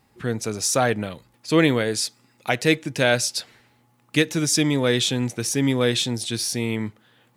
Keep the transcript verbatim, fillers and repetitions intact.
prints as a side note. So anyways, I take the test, get to the simulations. The simulations just seem